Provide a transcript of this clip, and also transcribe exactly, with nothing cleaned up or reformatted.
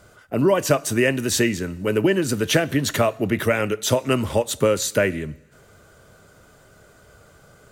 and right up to the end of the season, when the winners of the Champions Cup will be crowned at Tottenham Hotspur Stadium.